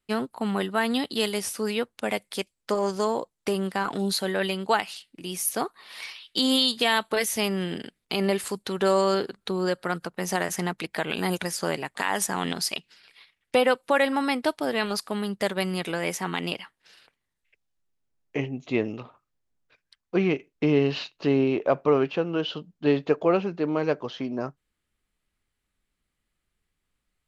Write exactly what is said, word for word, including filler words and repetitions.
como el baño y el estudio para que todo tenga un solo lenguaje, ¿listo? Y ya pues en, en el futuro tú de pronto pensarás en aplicarlo en el resto de la casa o no sé. Pero por el momento podríamos como intervenirlo de esa manera. Entiendo. Oye, este, aprovechando eso, ¿te te acuerdas el tema de la cocina?